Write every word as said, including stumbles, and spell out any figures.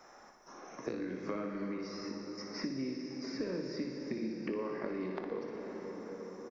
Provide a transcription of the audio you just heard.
Talba mi s-tettli, tsers-it tgedduḥ ad yeṭṭef.